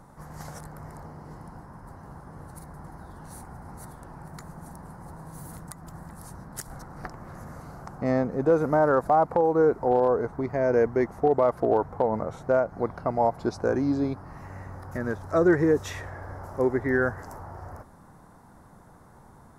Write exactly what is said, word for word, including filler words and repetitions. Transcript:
And it doesn't matter if I pulled it or if we had a big four by four pulling us, that would come off just that easy. And this other hitch over here